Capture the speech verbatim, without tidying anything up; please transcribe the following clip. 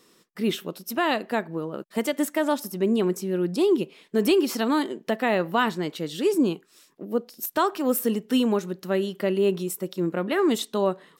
Гриш, вот у тебя как было? Хотя ты сказал, что тебя не мотивируют деньги, но деньги все равно такая важная часть жизни. Вот сталкивался ли ты, может быть, твои коллеги с такими проблемами, что